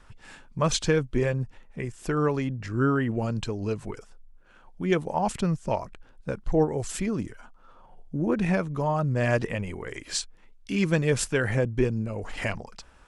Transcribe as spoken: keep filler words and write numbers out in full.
must have been a thoroughly dreary one to live with. We have often thought that poor Ophelia would have gone mad anyways, even if there had been no Hamlet.